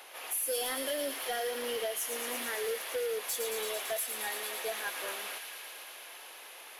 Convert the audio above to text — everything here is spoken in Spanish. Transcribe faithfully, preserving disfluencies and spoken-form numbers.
Se han registrado migraciones al este de China y ocasionalmente a Japón.